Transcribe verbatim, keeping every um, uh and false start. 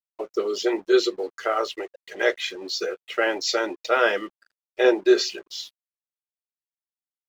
with those invisible cosmic connections that transcend time and distance.